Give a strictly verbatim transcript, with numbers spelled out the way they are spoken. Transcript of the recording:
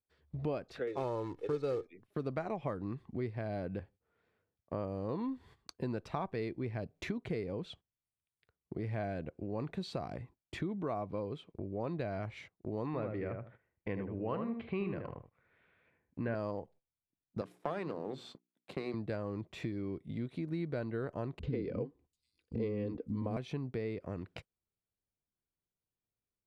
But crazy. um, for the crazy. for the Battle Hardened, we had um in the top eight we had two K Os, we had one Kasai, two Bravos, one Dash, one Levia, and, and one Kano. Now, the finals came down to Yuki Lee Bender on K O and Majin Bey on K